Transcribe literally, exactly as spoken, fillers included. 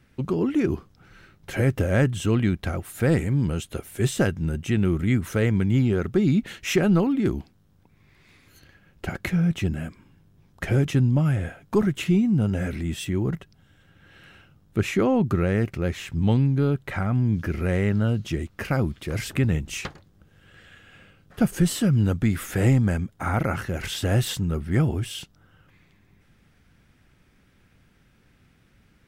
Golliw. Tret ed zoliw taw fame, as ta fissed na gynw rhyw fame yn ir bi, sien oliw. Ta Cyrgen em, Cyrgen Maya, gurchin an early seward. Va sure great lesh munga cam grena je crouch erskin inch. Ta fissem na bi fame em arach er ses na vios.